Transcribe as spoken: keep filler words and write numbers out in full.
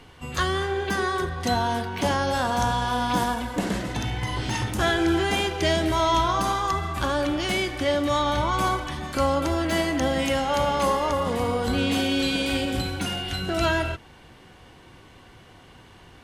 あなたから歩いても歩いても小舟のように